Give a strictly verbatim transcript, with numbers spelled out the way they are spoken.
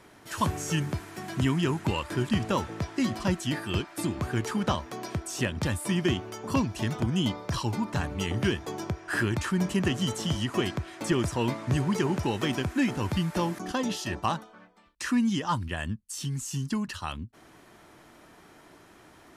创新，牛油果和绿豆一拍即合组合出道，抢占 C 位，控甜不腻，口感绵润。和春天的一期一会，就从牛油果味的绿豆冰糕开始吧。春意盎然，清新悠长。